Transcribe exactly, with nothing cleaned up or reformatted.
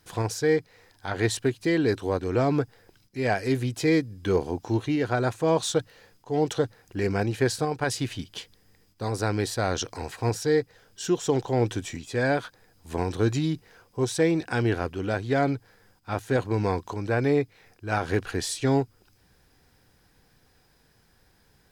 français à respecter les droits de l'homme et à éviter de recourir à la force contre les manifestants pacifiques. Dans un message en français sur son compte Twitter, vendredi, Hossein Amir Abdollahian a fermement condamné la répression